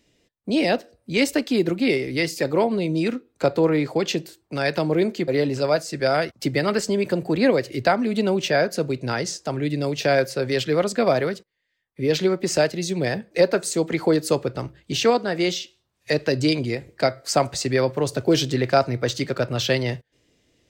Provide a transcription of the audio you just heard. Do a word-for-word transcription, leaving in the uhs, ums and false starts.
Нет, есть такие другие. Есть огромный мир, который хочет на этом рынке реализовать себя. Тебе надо с ними конкурировать. И там люди научаются быть nice, там люди научаются вежливо разговаривать, вежливо писать резюме. Это все приходит с опытом. Еще одна вещь – это деньги, как сам по себе вопрос, такой же деликатный почти, как отношения.